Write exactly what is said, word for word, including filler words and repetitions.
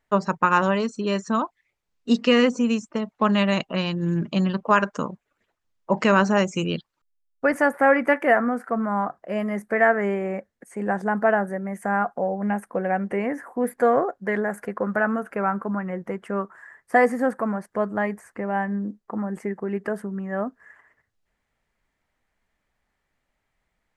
los apagadores y eso. ¿Y qué decidiste poner e- en, en el cuarto? ¿O qué vas a decidir? Pues hasta ahorita quedamos como en espera de si las lámparas de mesa o unas colgantes, justo de las que compramos que van como en el techo, ¿sabes? Esos como spotlights que van como el circulito sumido.